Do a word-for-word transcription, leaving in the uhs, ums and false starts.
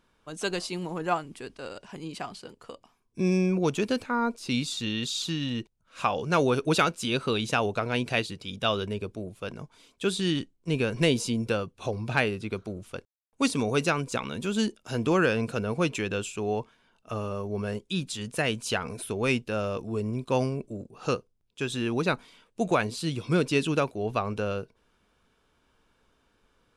这个新闻会让你觉得很印象深刻？嗯，我觉得它其实是好。那我我想要结合一下我刚刚一开始提到的那个部分哦，就是那个内心的澎湃的这个部分。为什么我会这样讲呢？就是很多人可能会觉得说，呃，我们一直在讲所谓的文攻武吓，就是我想不管是有没有接触到国防的